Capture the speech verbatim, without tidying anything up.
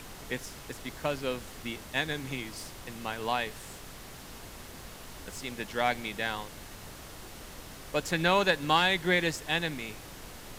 It's, it's because of the enemies in my life that seem to drag me down. But to know that my greatest enemy